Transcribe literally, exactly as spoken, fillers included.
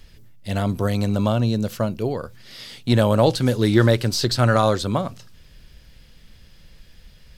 and I'm bringing the money in the front door. You know, and ultimately you're making six hundred dollars a month.